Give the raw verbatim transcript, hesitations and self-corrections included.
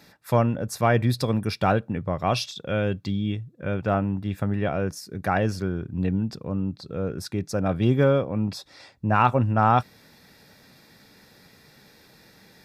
von zwei düsteren Gestalten überrascht, äh, die äh, dann die Familie als Geisel nimmt und äh, es geht seiner Wege und nach und nach